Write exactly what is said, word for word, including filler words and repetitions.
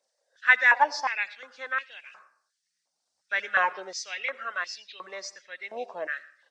حداقل سرطان که ندارم. ولی مردم سالم هم از این جمله استفاده میکنن